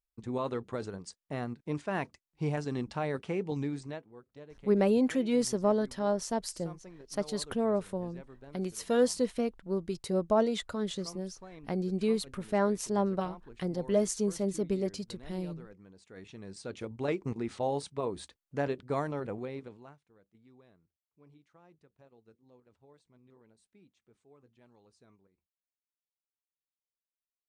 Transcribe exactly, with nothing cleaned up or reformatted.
to other presidents, and, in fact, he has an entire cable news network dedicated. We may introduce a volatile substance, such as chloroform, and its first effect will be to abolish consciousness and induce profound slumber and a blessed insensibility to pain. Other administration is such a blatantly false boast that it garnered a wave of laughter at the U N when he tried to peddle that load of horse manure in a speech before the General Assembly.